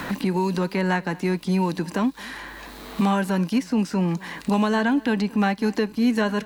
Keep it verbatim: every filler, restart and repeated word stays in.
कि वो दो के लाका त्यो कि वो तुपतंग मार्जन की सुंग सुंग गोमाला रंग टर्डिक मा की उतप की ज़्यादा